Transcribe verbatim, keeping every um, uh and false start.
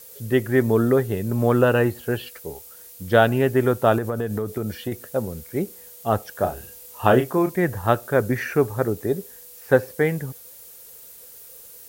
Degree মূল্যহীন, মোল্লারাই শ্রেষ্ঠ, জানিয়ে দিল তালেবানের নতুন শিক্ষামন্ত্রী আজকাল। হাইকোর্টে ধাক্কা বিশ্বভারতীর, সাসপেন্ড